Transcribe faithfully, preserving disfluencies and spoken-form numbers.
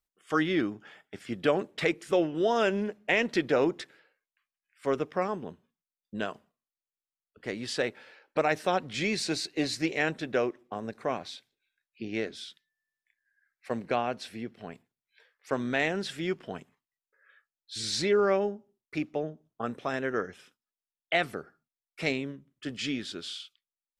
for you if you don't take the one antidote for the problem. No. Okay, you say, but I thought Jesus is the antidote on the cross. He is. From God's viewpoint. From man's viewpoint, zero people on planet Earth ever came to Jesus